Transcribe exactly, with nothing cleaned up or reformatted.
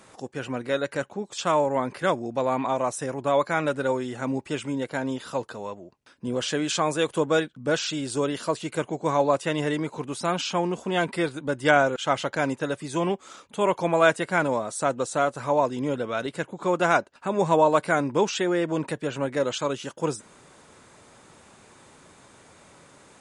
و پێشمەرگە لە کەرکووک چاوەڕوانکرا بوو بەڵام ئاڕاستەی ڕووداوەکان لە دەرەوەی هەموو پێشبینیەکانی خەڵکەوە بوو. نیوە شەوی شانزەی ئۆکتۆبەر بەشی زۆری خەڵکی کەرکووک و هاوڵاتیانی هەرێمی کوردستان شەو نخونیان کرد بە دیار شاشەکانی تەلەڤیزۆن و تۆڕە کۆمەڵایەتیەکانەوە سات بە سات هەواڵی نوێ لەبارەی کەرکووکەوە دەهات. هەموو هەواڵەکان بەو شێوەیە بوون کە پێشمەرگە لە شەڕێکی قورس